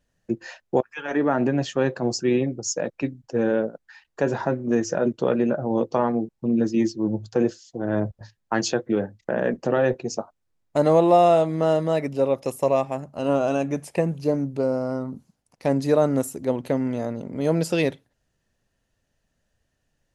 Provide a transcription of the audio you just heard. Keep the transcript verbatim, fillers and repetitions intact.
هو دي غريبة عندنا شوية كمصريين، بس أكيد آه، كذا حد سألته قال لي لا هو طعمه بيكون لذيذ ومختلف آه، عن شكله يعني. فأنت رأيك إيه؟ صح؟ انا والله ما ما قد جربت الصراحة. انا انا قد كنت جنب آه، كان جيراننا س- قبل كم يعني من يومني صغير.